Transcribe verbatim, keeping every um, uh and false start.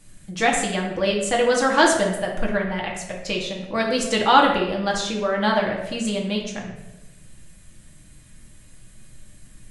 Dressy young blade said it was her husband's that put her in that expectation, or at least it ought to be, unless she were another Ephesian matron.